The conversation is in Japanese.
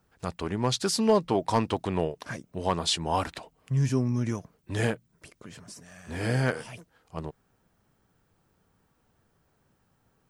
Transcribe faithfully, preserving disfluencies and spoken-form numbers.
なっておりまして、その後監督のお話もあると。はい、入場無料。ね。びっくりしますね。ねえ。はい、あの、